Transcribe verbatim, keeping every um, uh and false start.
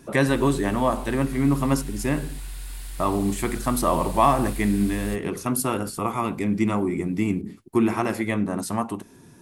كذا جزء يعني، هو تقريبا في منه خمس اجزاء او مش فاكر خمسه او اربعه، لكن آه، الخمسه الصراحه جامدين اوي، جامدين، وكل حلقه فيه جامده. انا سمعته